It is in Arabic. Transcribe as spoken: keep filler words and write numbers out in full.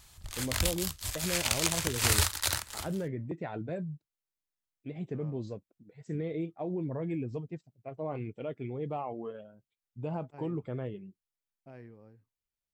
المشروع جه، احنا عملنا حركه ذكيه، قعدنا جدتي على الباب ناحيه الباب اه. بالظبط، بحيث ان هي ايه اول ما الراجل الظابط يفتح بتاع، طبعا طريقك لنويبع ودهب كله ايوه كماين. ايوه ايوه.